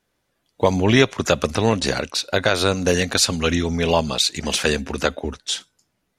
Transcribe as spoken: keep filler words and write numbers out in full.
Quan volia portar pantalons llargs, a casa em deien que semblaria un milhomes i me'ls feien portar curts.